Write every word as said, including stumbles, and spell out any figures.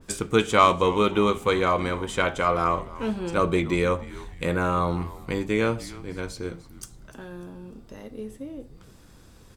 Just to put y'all, but we'll do it for y'all, man. We'll shout y'all out. Mm-hmm. It's no big deal. And um, anything else? I think that's it. Um, that is it.